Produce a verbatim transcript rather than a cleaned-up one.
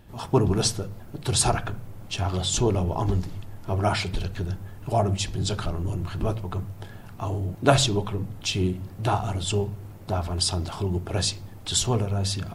خبر ولسته تر سره کړم چې هغه سوله او امن دی او راشه طریقه ده. غواړم چې پنځه کاله نور خدمت وکړم او داسې وکړم چې دا ارزو د افغانستان د خلکو پرسي چې سوله راسي